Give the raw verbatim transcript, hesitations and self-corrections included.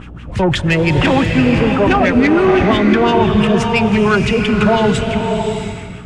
folks made. Don't you even go there. Well, no, because we were taking calls.